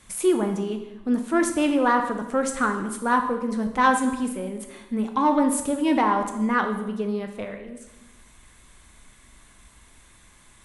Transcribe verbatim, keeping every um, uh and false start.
See, Wendy, when the first baby laughed for the first time, its laugh broke into a thousand pieces, and they all went skipping about, and that was the beginning of fairies.